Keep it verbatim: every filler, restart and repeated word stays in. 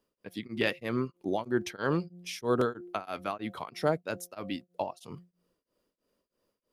If you can get him longer term, shorter uh, value contract, that's that would be awesome.